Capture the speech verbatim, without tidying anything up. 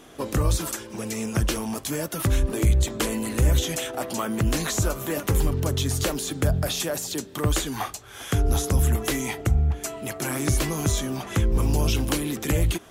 Вопросов мы не найдем ответов, да и тебе не легче от маминых советов. Мы по частям себя о счастье просим, но слов любви не произносим. Мы можем вылить реки.